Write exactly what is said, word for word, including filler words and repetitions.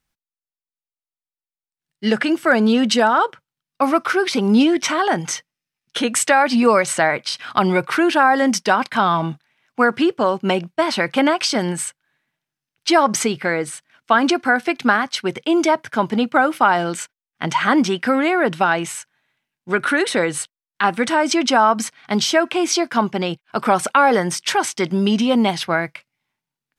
Looking for a new job? Or recruiting new talent? Kickstart your search on recruit ireland dot com, where people make better connections. Job seekers, find your perfect match with in-depth company profiles and handy career advice. Recruiters, advertise your jobs and showcase your company across Ireland's trusted media network.